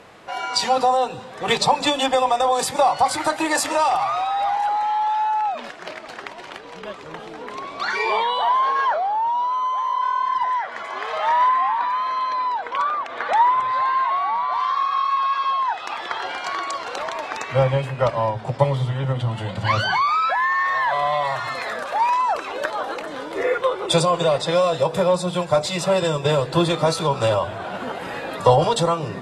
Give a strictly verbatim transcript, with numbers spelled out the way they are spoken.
지금부터는 우리 정지훈 일병을 만나보겠습니다. 박수 부탁드리겠습니다. 네, 안녕하십니까. 어, 국방부 소속 일병 정주입니다. 반갑습니다. 아... 죄송합니다. 제가 옆에 가서 좀 같이 서야 되는데요. 도저히 갈 수가 없네요. 너무 저랑